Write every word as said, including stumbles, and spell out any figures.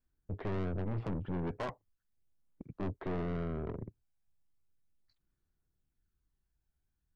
Donc euh, vraiment ça me plaisait pas. Donc euh,